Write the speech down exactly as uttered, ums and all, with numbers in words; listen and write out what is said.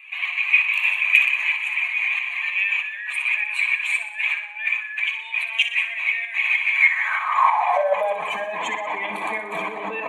Check out the indicator a little bit.